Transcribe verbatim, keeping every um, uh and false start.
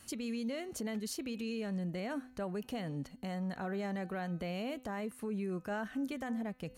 십이 위는 지난주 십일 위였는데요. The Weeknd and Ariana Grande의 Die For You가 한 계단 하락했고